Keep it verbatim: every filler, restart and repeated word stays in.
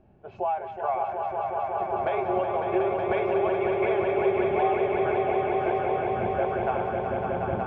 The slightest try. It's amazing what you do. It's amazing what you can do. Every time.